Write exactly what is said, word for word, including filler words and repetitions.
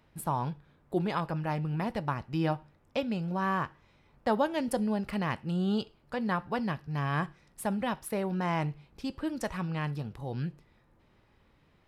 สองกูไม่เอากำไรมึงแม้แต่บาทเดียวไอ้เม้งว่าแต่ว่าเงินจำนวนขนาดนี้ก็นับว่าหนักหนาสำหรับเซลแมนที่เพิ่งจะทำงานอย่างผม